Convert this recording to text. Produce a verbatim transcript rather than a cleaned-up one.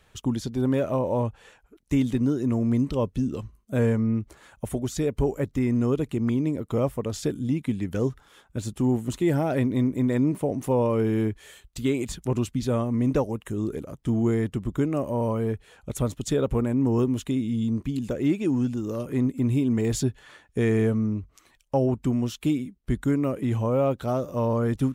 skulle så det der med at, at dele det ned i nogle mindre bidder. Øhm, og fokusere på, at det er noget, der giver mening at gøre for dig selv ligegyldigt hvad. Altså du måske har en, en, en anden form for øh, diæt, hvor du spiser mindre rødt kød, eller du, øh, du begynder at, øh, at transportere dig på en anden måde, måske i en bil, der ikke udleder en, en hel masse, øhm, og du måske begynder i højere grad, og øh, du,